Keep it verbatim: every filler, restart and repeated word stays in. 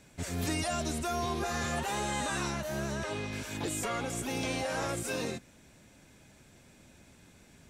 The others don't matter. It's honestly us.